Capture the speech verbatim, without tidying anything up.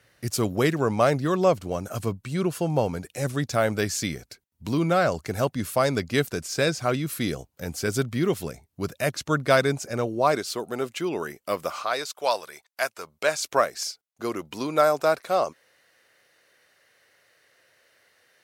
It's a way to remind your loved one of a beautiful moment every time they see it. Blue Nile can help you find the gift that says how you feel and says it beautifully, with expert guidance and a wide assortment of jewelry of the highest quality at the best price. Go to Blue Nile dot com.